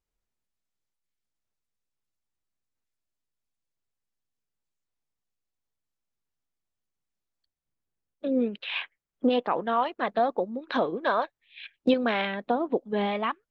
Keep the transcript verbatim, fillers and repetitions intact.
Ừ, nghe cậu nói mà tớ cũng muốn thử nữa. Nhưng mà tớ vụng về lắm.